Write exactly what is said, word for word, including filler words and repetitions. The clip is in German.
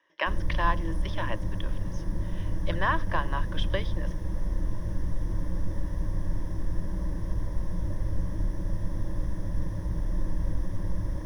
Ganz klar dieses Sicherheitsbedürfnis. Im Nachgang nach Gesprächen ist